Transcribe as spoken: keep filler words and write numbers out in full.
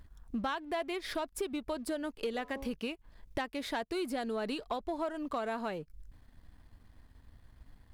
বাগদাদের সবচেয়ে বিপজ্জনক এলাকা থেকে তাকে সাতই জানুয়ারি অপহরণ করা হয়।